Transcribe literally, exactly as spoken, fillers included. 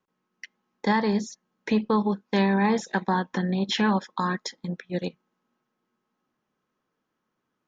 That is, people who theorize about the nature of art and beauty.